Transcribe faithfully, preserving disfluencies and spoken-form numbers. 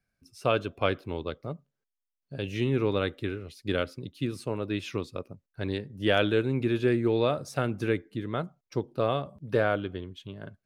Sadece Python'a odaklan. Eee, junior olarak girer girersin. iki yıl sonra değişir o zaten. Hani, diğerlerinin gireceği yola sen direkt girmen çok daha değerli benim için yani.